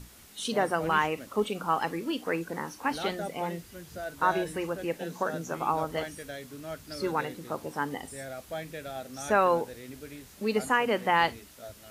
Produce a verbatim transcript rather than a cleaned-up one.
she does a live coaching call every week where you can ask questions, and obviously with the importance of all of this, Sue wanted to focus on this. So we decided that